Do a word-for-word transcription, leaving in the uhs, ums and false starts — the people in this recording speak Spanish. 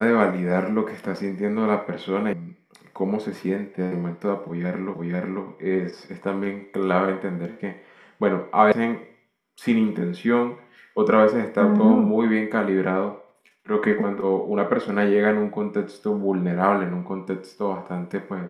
de validar lo que está sintiendo la persona y cómo se siente al momento de apoyarlo, apoyarlo es, es también clave entender que, bueno, a veces sin intención, otras veces está todo Ujú. muy bien calibrado. Creo que cuando una persona llega en un contexto vulnerable, en un contexto bastante, pues,